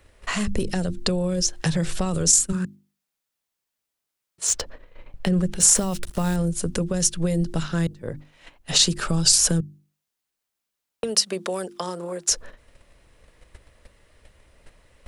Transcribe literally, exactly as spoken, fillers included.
happy out of doors at her father's side, and with the soft violence of the west wind behind her as she crossed some, seemed to be borne onwards.